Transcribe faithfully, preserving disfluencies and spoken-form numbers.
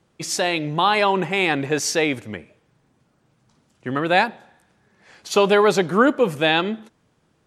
He's saying, my own hand has saved me. Do you remember that? So there was a group of them